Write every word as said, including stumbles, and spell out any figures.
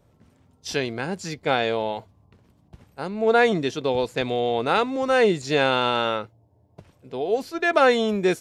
ちょいマジかよ。なんもないんでしょどうせ。もうなんもないじゃん。どうすればいいんです